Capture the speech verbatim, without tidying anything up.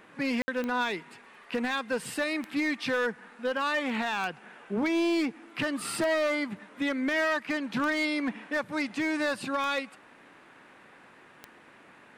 me here tonight can have the same future that I had. We can save the American dream if we do this right.